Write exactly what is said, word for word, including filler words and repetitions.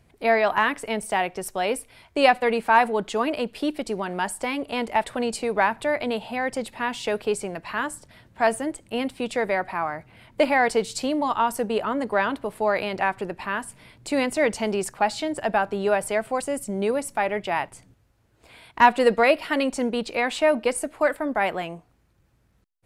Aerial acts and static displays. The F thirty-five will join a P fifty-one Mustang and F twenty-two Raptor in a Heritage Pass showcasing the past, present, and future of air power. The Heritage team will also be on the ground before and after the pass to answer attendees' questions about the U S Air Force's newest fighter jet. After the break, Huntington Beach Air Show gets support from Breitling.